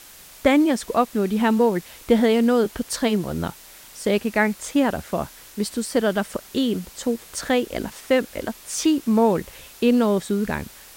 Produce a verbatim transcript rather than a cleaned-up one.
Hvordan jeg skulle opnå de her mål, det havde jeg nået på tre måneder. Så jeg kan garantere dig for, hvis du sætter dig for en, to, tre eller fem eller ti mål inden årets udgang,